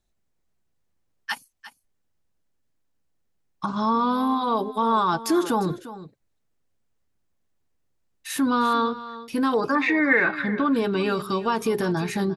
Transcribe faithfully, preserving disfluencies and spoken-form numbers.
哦，哇，这种是吗？天呐，我倒是很多年没有和外界的男生